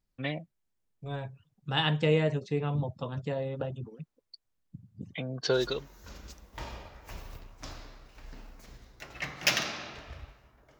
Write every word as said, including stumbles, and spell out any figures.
đấy. Và mà anh chơi ờ, thường xuyên không? Một tuần anh chơi bao nhiêu buổi? Anh chơi cỡ